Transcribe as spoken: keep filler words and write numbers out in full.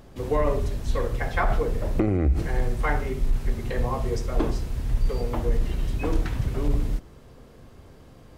the world sort of catch up with it. Mm-hmm. And finally, it became obvious that was the only way to do. To do